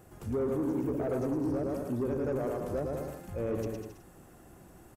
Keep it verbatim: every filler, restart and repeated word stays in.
Gördüğünüz gibi aracımız var. Üzerine de rahatlıkla e,